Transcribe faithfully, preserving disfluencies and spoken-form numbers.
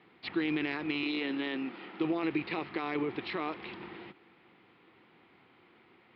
screaming at me, and then the wannabe tough guy with the truck.